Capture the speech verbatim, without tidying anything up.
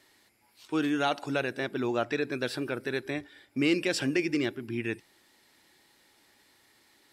पूरी रात खुला रहता है, यहाँ पे लोग आते रहते हैं, दर्शन करते रहते हैं। मेन क्या संडे के दिन यहाँ पे भीड़ रहती है।